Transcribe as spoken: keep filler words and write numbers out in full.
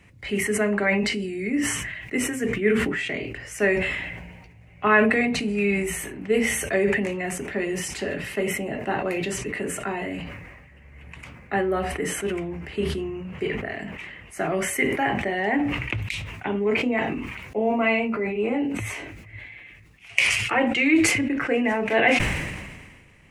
pieces I'm going to use. This is a beautiful shape, so I'm going to use this opening as opposed to facing it that way, just because I I love this little peeking bit there. So I'll sit that there. I'm looking at all my ingredients. I do typically, now that I